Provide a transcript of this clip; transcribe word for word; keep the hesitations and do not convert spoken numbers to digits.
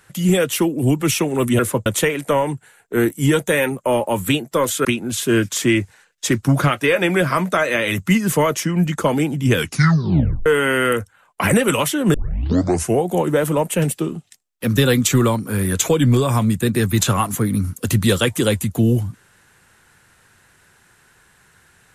De her to hovedpersoner, vi har fortalt om, øh, Irdan og, og Winters forbindelse til, til Bukhar, det er nemlig ham, der er alibiet for, at tyvene de kom ind i de her arkiv. Øh, og han er vel også med, hvor foregår i hvert fald op til hans død. Jamen, det er der ingen tvivl om. Jeg tror, de møder ham i den der veteranforening, og de bliver rigtig, rigtig gode